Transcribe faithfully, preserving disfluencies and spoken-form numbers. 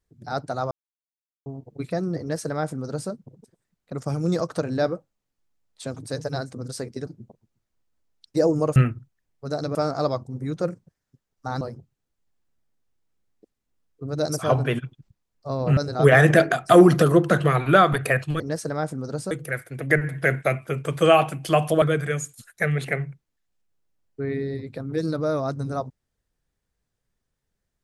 قعدت العبها. وكان الناس اللي معايا في المدرسه كانوا فهموني اكتر اللعبه، عشان كنت ساعتها نقلت مدرسه جديده. دي اول مره امم بدانا بقى العب على الكمبيوتر مع ناين، وبدانا فعلا. صحابي. اه مم. بدأنا نلعبها. ويعني انت اول تجربتك مع اللعب كانت الناس اللي معايا في المدرسه ماينكرافت؟ انت بجد انت انت- انت طلعت طلعت طبعا بدري يا اسطى. كمل كمل. وكملنا بقى وقعدنا نلعب